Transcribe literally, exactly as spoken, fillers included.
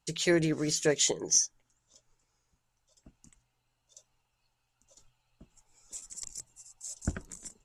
security restrictions.